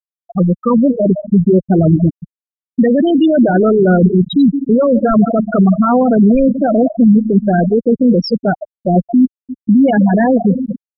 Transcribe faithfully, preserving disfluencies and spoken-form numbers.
abokan hulɗar Studio Kalangu. Daga rediyo da alon Larabci yau za mu saka muhawarar ne ta rashin mutunta dokokin da suka shafi biyan haraji